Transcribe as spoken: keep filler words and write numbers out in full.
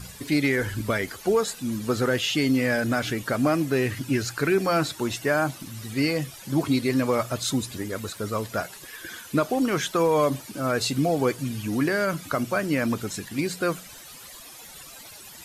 В эфире «Байкпост», возвращение нашей команды из Крыма спустя две, двухнедельного отсутствия, я бы сказал так. Напомню, что седьмого июля компания мотоциклистов